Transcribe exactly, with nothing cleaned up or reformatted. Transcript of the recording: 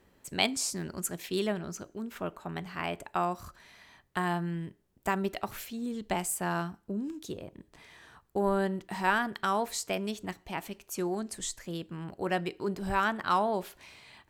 Menschen und unsere Fehler und unsere Unvollkommenheit auch ähm, damit auch viel besser umgehen und hören auf, ständig nach Perfektion zu streben oder und hören auf,